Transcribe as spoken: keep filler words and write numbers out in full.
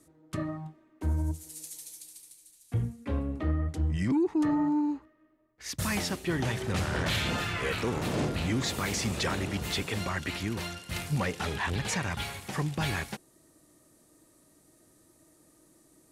Yoo-hoo! Spice up your life naman. Ito, new spicy Jollibee Chicken Barbecue. May anghang at sarap from balat.